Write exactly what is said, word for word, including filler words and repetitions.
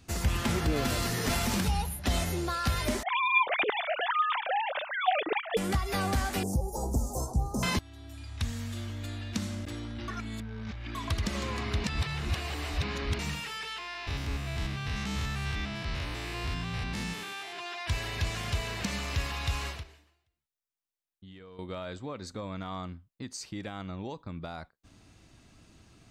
Yo guys, what is going on? It's Hiran and welcome back.